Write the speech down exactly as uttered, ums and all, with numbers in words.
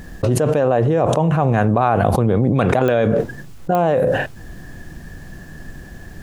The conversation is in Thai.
ที่จะเป็นอะไรที่แบบต้องทำงานบ้านอ่ะคุณเหมือนเหมือนกันเลยใช่